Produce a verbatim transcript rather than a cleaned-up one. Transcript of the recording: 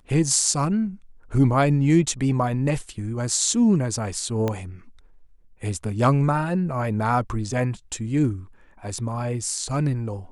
his son, whom I knew to be my nephew as soon as I saw him, is the young man I now present to you as my son-in-law.